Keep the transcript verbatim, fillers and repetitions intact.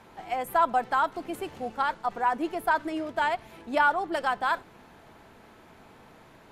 ऐसा बर्ताव तो किसी खूंखार अपराधी के साथ नहीं होता है। ये आरोप लगातार